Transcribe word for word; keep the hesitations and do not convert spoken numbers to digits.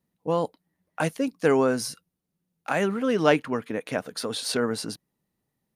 Well, I think there was I really liked working at Catholic Social Services.